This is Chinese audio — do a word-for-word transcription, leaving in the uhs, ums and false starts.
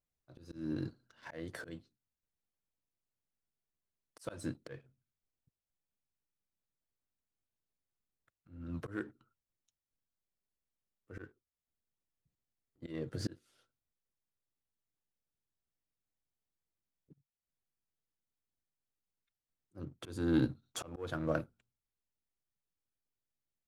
就是还可以，算是对。嗯，不是，不是，也不是，嗯，就是传播相关。